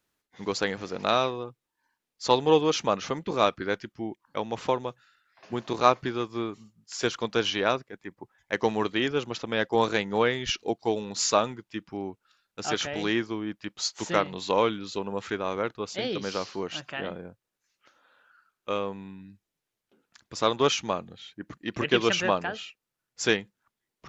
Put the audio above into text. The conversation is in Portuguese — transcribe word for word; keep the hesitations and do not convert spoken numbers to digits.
não conseguem fazer nada. Só demorou duas semanas, foi muito rápido. É tipo, é uma forma muito rápida de, de seres contagiado, que é tipo, é com mordidas, mas também é com arranhões ou com sangue, tipo, a ser okay. expelido e tipo, se tocar Sim. nos olhos ou numa ferida aberta ou assim, Eish, também já foste. Okay. Yeah, yeah. Um, passaram duas semanas. E, e porquê duas semanas? Sim.